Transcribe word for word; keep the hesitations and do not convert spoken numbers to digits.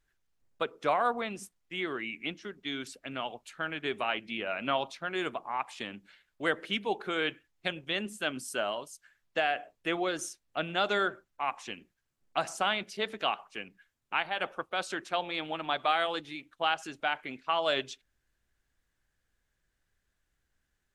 But Darwin's theory introduced an alternative idea, an alternative option where people could convince themselves that there was another option, a scientific option. I had a professor tell me in one of my biology classes back in college,